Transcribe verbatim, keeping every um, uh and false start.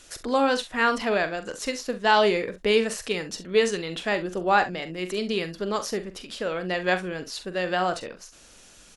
Explorers found, however, that since the value of beaver skins had risen in trade with the white men, these Indians were not so particular in their reverence for their relatives.